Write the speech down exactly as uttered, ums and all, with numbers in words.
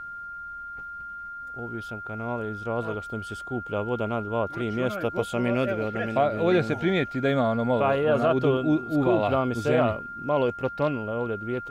Ovdje sam kanale iz razloga što mi se skuplja voda na dva, tri mjesta, pa sam i odveo da mi... Pa ovdje se primijeti da ima ono malo... Pa ja zato skupljam mi se ja, malo je protonule ovdje dvije,